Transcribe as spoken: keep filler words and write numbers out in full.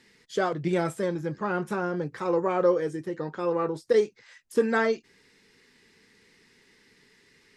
Shout out to Deion Sanders in primetime in Colorado as they take on Colorado State tonight.